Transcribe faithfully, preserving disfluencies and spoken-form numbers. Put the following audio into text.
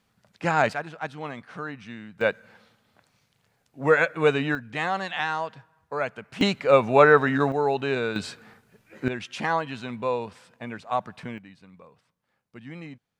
Guys, I just, I just want to encourage you that whether you're down and out or at the peak of whatever your world is, there's challenges in both and there's opportunities in both. But you need